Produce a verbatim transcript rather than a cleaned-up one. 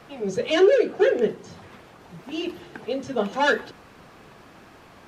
and their equipment deep into the heart